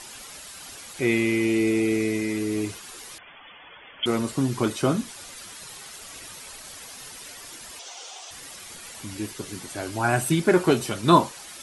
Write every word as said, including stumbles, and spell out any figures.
Eh, probemos con un colchón. Un diez por ciento, o sea, almohada sí, pero colchón no.